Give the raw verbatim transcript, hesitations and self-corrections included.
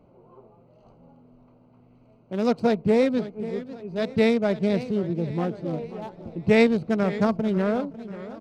And it looks like Dave is, is that Dave? I can't see because Mark's not. Dave is going to accompany her.